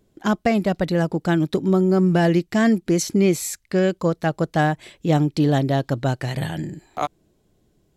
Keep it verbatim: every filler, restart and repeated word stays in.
Apa yang dapat dilakukan untuk mengembalikan bisnis ke kota-kota yang dilanda kebakaran?